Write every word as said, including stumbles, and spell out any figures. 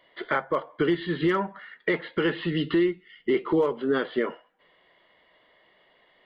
apporte précision, expressivité et coordination.